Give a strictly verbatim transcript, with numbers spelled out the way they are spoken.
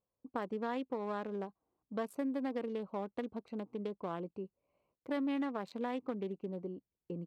പതിവായി പോവാറുള്ള ബസന്ത് നഗറിലെ ഹോട്ടൽ ഭക്ഷണത്തിന്റെ ക്വാളിറ്റി ക്രമേണ വഷളായിക്കൊണ്ടിരിക്കുന്നതിൽ എനിക്ക്